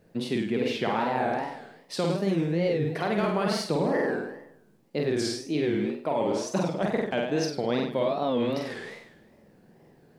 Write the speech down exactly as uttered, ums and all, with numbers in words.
to give a shot at something that kind of got my start, if it's even called a start at this point. But um,